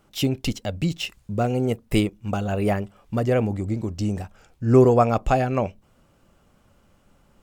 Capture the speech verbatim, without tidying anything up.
chieng' tich abich bang' nyithi mbalariany ma Jaramogi Oginga Odinga loro wang' apaya no